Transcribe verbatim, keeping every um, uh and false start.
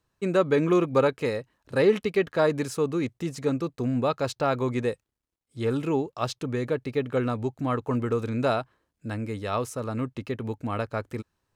ಇಂದ ಬೆಂಗ್ಳೂರ್ಗ್ ಬರಕ್ಕೆ rail ticket ಕಾಯ್ದಿರ್ಸೋದು ಇತ್ತೀಚ್ಗಂತೂ ತುಂಬಾ ಕಷ್ಟ ಆಗೋಗಿದೆ. ಎಲ್ರೂ ಅಷ್ಟ್ ಬೇಗ ಟಿಕೆಟ್ಗಳ್ನ ಬುಕ್ ಮಾಡ್ಕೊಂಡ್ಬಿಡೋದ್ರಿಂದ ನಂಗೆ ಯಾವ್ಸಲನೂ ಟಿಕೆಟ್ ಬುಕ್ ಮಾಡಕ್ಕಾಗ್ತಿಲ್ಲ.